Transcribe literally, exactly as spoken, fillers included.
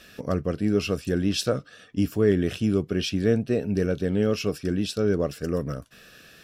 al Partido Socialista y fue elegido presidente del Ateneo Socialista de Barcelona.